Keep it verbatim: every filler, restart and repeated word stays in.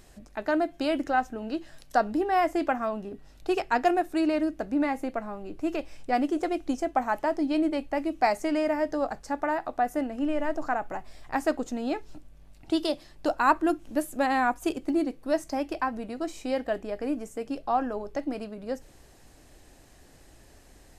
अगर मैं paid class लूँगी तब भी मैं ऐसे ही पढ़ाऊँगी, ठीक है। अगर मैं फ्री ले रही हूँ तब भी मैं ऐसे ही पढ़ाऊँगी, ठीक है। यानी कि जब एक टीचर पढ़ाता है तो ये नहीं देखता कि पैसे ले रहा है तो अच्छा पढ़ाए और पैसे नहीं ले रहा है तो ख़राब पढ़ाए, ऐसा कुछ नहीं है, ठीक है। तो आप लोग बस आपसे इतनी रिक्वेस्ट है कि आप वीडियो को शेयर कर दिया करिए जिससे कि और लोगों तक मेरी वीडियोस